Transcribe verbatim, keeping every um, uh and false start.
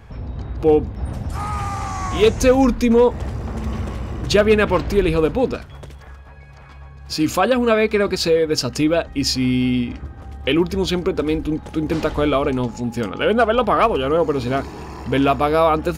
Pues... Y este último ya viene a por ti el hijo de puta. Si fallas una vez creo que se desactiva. Y si el último siempre también tú, tú intentas cogerlo ahora y no funciona. Deben de haberlo apagado, ya no veo, pero será verlo apagado antes